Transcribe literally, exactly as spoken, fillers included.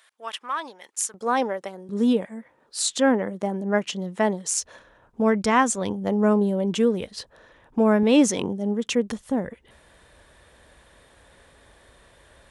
What monument sublimer than Lear, sterner than the Merchant of Venice, more dazzling than Romeo and Juliet, more amazing than Richard the Third?